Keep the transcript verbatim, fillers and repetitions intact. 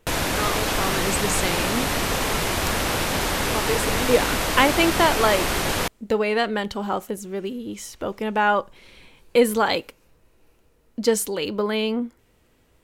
Not all trauma is the same. Obviously. Yeah. I think that, like, the way that mental health is really spoken about is, like, just labeling